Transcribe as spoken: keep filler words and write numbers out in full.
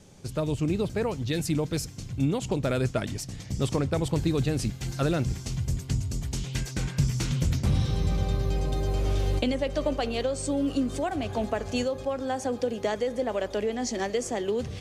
Estados Unidos, pero Jency López nos contará detalles. Nos conectamos contigo, Jency. Adelante. En efecto, compañeros, un informe compartido por las autoridades del Laboratorio Nacional de Salud